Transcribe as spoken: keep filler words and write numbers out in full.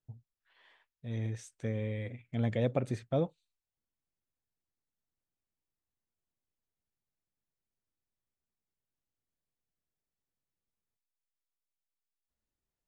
este, en la que haya participado.